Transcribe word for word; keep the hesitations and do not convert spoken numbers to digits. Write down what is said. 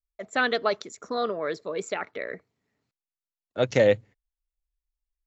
It sounded like his Clone Wars voice actor. Okay.